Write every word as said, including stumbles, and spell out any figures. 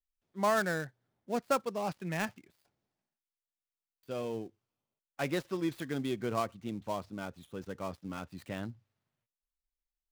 Marner, what's up with Austin Matthews? So I guess the Leafs are going to be a good hockey team if Austin Matthews plays like Austin Matthews can.